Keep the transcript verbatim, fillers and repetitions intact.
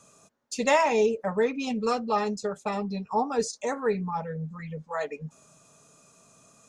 Today, Arabian bloodlines are found in almost every modern breed of writing.